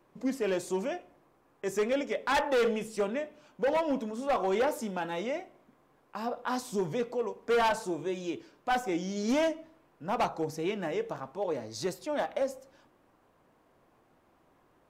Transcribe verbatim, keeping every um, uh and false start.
puisse les sauver. Et c'est elle qui a démissionné. Bon, moi, a simanaye a sauvé Kolo, peut a sauvé yé. Parce que yé n'a pas conseillé naé par rapport à la gestion à Est.